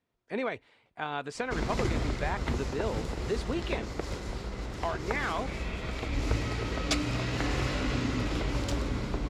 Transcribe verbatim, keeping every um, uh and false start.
Anyway, uh, the Senate Republicans who backed the bill this weekend are now